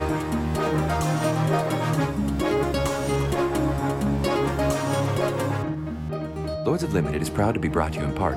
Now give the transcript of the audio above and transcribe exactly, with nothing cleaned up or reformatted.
Lords of Limited is proud to be brought to you in part